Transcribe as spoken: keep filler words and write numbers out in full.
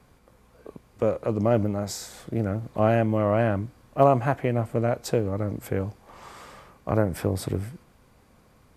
But at the moment, that's, you know, I am where I am, and I'm happy enough with that too. I don't feel, I don't feel sort of